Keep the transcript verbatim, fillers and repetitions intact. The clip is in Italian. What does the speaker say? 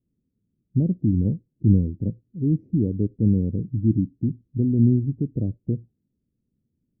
Martino, inoltre, riuscì ad ottenere i diritti delle musiche tratte